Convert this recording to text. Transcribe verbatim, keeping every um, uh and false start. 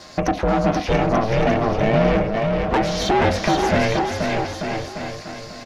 Muita filosofia, viver, viver, mas só escassez.